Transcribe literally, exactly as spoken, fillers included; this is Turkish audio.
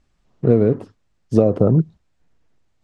Evet. Zaten.